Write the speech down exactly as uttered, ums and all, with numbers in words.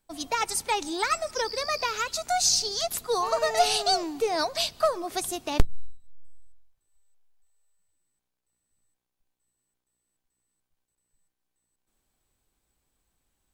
Convidados para ir lá no programa da rádio do Chico. Hum. Então, como você deve...